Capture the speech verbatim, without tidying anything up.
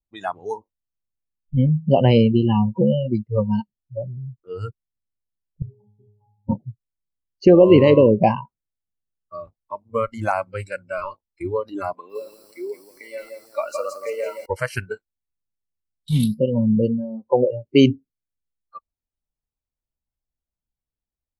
đi làm ổn không? Ừ, dạo này đi làm cũng bình thường ạ. Vẫn... Ừ. Chưa có ờ... gì thay đổi cả. Ờ, ông đi làm bên ngành nào? Kiểu đi làm ở kiểu cái gọi là cái profession đó. Ừ, tôi làm bên công nghệ thông tin.